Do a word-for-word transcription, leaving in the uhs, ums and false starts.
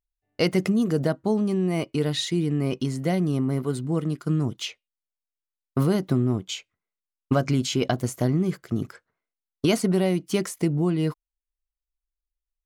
Эта книга — дополненное и расширенное издание моего сборника «Ночь». В эту ночь, в отличие от остальных книг, я собираю тексты более